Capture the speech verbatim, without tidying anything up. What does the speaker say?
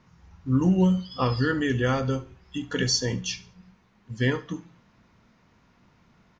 Lua avermelhada e crescente, vento